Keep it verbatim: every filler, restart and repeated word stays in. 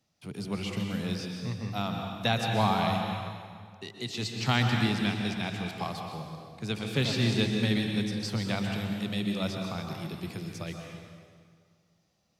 is what a streamer is. Mm-hmm. Um, that's why it's just trying to be as, na- as natural as possible. Because if a fish sees it, maybe it's swimming downstream, it may be less inclined to eat it because it's like,